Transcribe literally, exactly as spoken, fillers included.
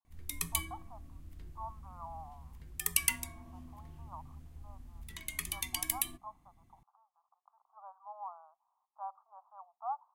appris à faire ou pas,